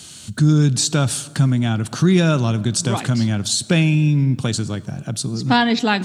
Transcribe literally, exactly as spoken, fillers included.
good stuff coming out of Korea, a lot of good stuff right. coming out of Spain, places like that. Absolutely. Spanish language